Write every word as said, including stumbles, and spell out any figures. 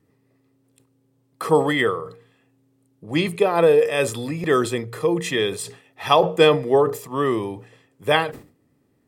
career. We've got to, as leaders and coaches, help them work through that